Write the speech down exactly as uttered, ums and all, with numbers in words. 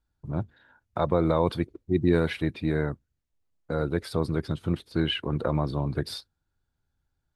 Ne? Aber laut Wikipedia steht hier äh, sechstausendsechshundertfünfzig und Amazon sechs.